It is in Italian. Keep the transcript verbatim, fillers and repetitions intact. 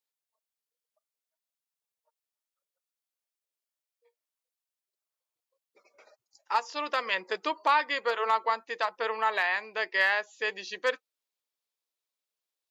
Assolutamente, tu paghi per una quantità, per una land che è sedici per